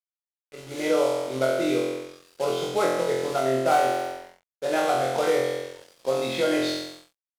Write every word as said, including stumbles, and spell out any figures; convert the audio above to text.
el dinero invertido. Por supuesto que es fundamental tener las mejores condiciones